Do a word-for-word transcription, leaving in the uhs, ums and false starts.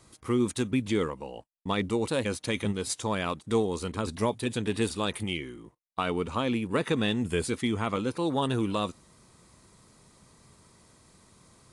Proved to be durable. My daughter has taken this toy outdoors and has dropped it and it is like new. I would highly recommend this if you have a little one who loves